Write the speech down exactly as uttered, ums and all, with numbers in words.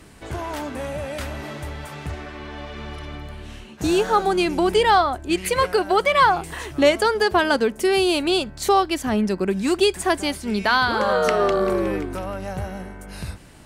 이 하모니 못 잃어! 이 팀워크 못 잃어! 레전드 발라돌 투 에이엠이 추억의 사 인적으로 육 위 차지했습니다.